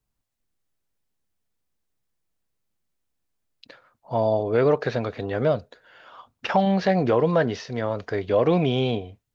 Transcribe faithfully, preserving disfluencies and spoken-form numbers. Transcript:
어, 왜 그렇게 생각했냐면 평생 여름만 있으면 그 여름이